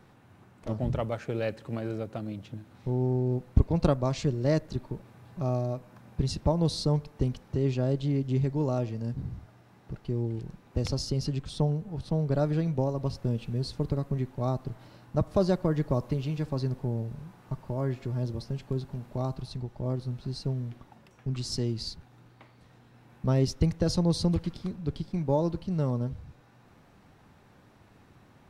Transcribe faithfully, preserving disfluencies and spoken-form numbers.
Para o contrabaixo elétrico, mais exatamente, né? Para o contrabaixo elétrico, a principal noção que tem que ter já é de, de regulagem, né? Porque o, tem essa ciência de que o som, o som grave já embola bastante, mesmo se for tocar com de quatro. Dá para fazer acorde de quatro. Tem gente já fazendo com acorde, two hands, bastante coisa com quatro, cinco cordas, não precisa ser um, um de seis. Mas tem que ter essa noção do que, que, do que, que embola e do que não, né?